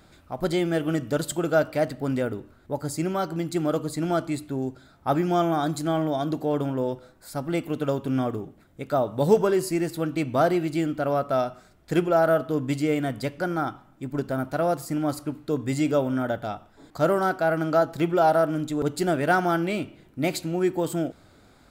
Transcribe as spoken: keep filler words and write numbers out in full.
అపజయం ఎరుగని దర్శకుడిగా ఖ్యాతి పొందాడు. ఒక సినిమాకి మించి మరొక సినిమా తీస్తూ అభిమానుల అంచనాలను అందుకోవడంలో సఫలీకృతుడవుతున్నాడు. ఇక బాహుబలి సిరీస్ వంటి భారీ విజయం తర్వాత త్రిబుల్ ఆర్ఆర్తో బిజీ అయిన జక్కన్న ఇప్పుడు తన తర్వాత సినిమా స్క్రిప్ట్తో బిజీగా ఉన్నాడట. కరోనా కారణంగా త్రిబుల్ ఆర్ఆర్ నుంచి వచ్చిన విరామాన్ని నెక్స్ట్ మూవీ కోసం